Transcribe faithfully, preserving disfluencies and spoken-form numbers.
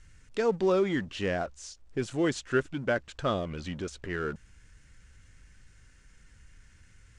Go blow your jets. His voice drifted back to Tom as he disappeared.